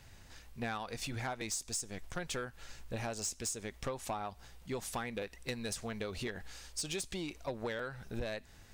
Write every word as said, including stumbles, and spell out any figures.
Now, if you have a specific printer that has a specific profile, you'll find it in this window here. So just be aware that